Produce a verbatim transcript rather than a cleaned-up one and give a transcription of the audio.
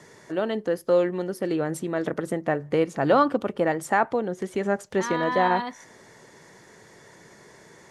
salón, entonces todo el mundo se le iba encima al representante del salón, que porque era el sapo, no sé si esa expresión allá Ah,